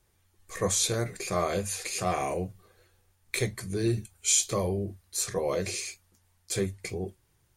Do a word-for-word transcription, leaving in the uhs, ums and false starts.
Prosser llaeth llaw, cegddu stow troell, teitl.